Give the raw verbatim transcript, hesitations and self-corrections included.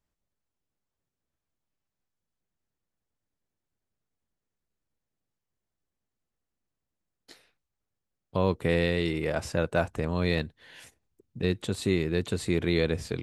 Ok, acertaste, muy bien. De hecho, sí, de hecho, sí, River es el